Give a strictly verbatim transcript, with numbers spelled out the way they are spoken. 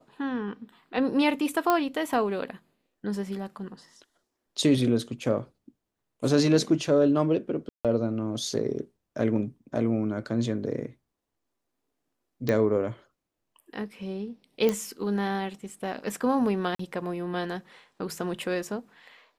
Hmm, eh, Mi artista favorita es Aurora. No sé si la conoces. Sí, sí lo he escuchado. O sea, sí lo he Sí. escuchado el nombre, pero pues, la verdad no sé algún, alguna canción de, de Aurora. Ok. Es una artista, es como muy mágica, muy humana. Me gusta mucho eso.